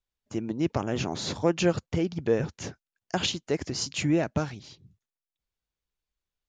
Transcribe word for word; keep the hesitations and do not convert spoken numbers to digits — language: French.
été menée par l'agence Roger Taillibert, architecte située à Paris.